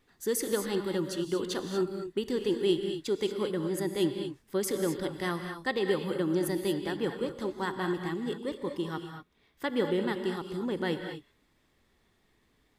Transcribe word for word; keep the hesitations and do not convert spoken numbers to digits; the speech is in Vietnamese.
Dưới sự điều hành của đồng chí Đỗ Trọng Hưng, Bí thư Tỉnh ủy, Chủ tịch Hội đồng Nhân dân tỉnh, với sự đồng thuận cao, các đại biểu Hội đồng Nhân dân tỉnh đã biểu quyết thông qua ba mươi tám nghị quyết của kỳ họp. Phát biểu bế mạc kỳ họp thứ mười bảy,